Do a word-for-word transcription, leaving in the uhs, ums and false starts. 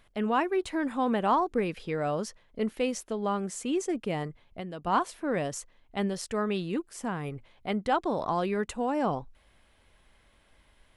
And why return home at all, brave heroes, and face the long seas again, and the Bosphorus, and the stormy Euxine, and double all your toil?